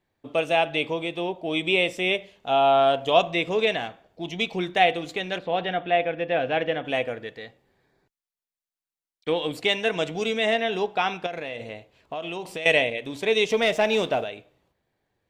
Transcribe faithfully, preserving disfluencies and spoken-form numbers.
ऊपर से आप देखोगे तो कोई भी ऐसे जॉब देखोगे ना, कुछ भी खुलता है तो उसके अंदर सौ जन अप्लाई कर देते हैं, हजार जन अप्लाई कर देते हैं। तो उसके अंदर मजबूरी में है ना, लोग काम कर रहे हैं और लोग सह रहे हैं। दूसरे देशों में ऐसा नहीं होता भाई।